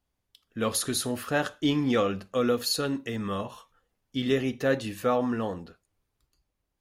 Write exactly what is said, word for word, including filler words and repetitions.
Lorsque son frère Ingiold Olofsson est mort, il hérita du Värmland.